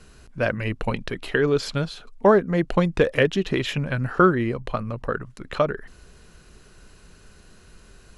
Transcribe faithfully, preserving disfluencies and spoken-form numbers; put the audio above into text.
That may point to carelessness, or it may point to agitation and hurry upon the part of the cutter.